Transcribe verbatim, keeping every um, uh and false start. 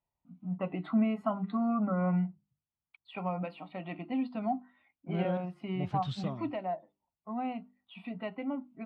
taper tous mes symptômes euh, sur, euh, bah, sur ChatGPT justement. Et ouais, euh, c'est, on fait tout ça. Du coup, t'as la... ouais, tu fais, t'as tellement